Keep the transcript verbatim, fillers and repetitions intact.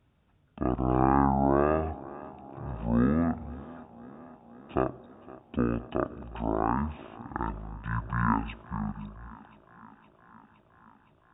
Pereira wrote Total Drive and D B S Beauty.